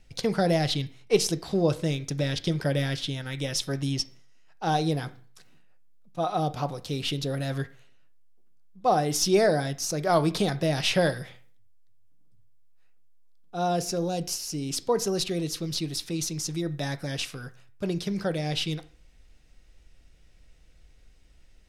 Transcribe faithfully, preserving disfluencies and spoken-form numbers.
Kim Kardashian, it's the cool thing to bash Kim Kardashian, I guess, for these, uh, you know, pu- uh, publications or whatever. But Ciara, it's like, oh, we can't bash her. Uh, so let's see. Sports Illustrated swimsuit is facing severe backlash for putting Kim Kardashian